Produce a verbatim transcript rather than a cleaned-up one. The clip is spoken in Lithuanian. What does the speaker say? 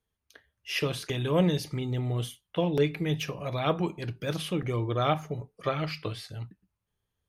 Šios kelionės minimos to laikmečio arabų ir persų geografų raštuose.